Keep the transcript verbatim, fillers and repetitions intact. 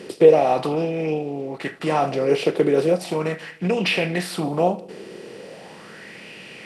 disperato, che piange, non riesce a capire la situazione, non c'è nessuno